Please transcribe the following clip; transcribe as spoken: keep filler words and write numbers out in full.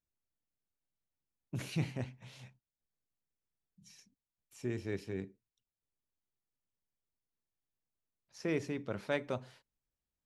Sí, sí, sí. Sí, sí, perfecto.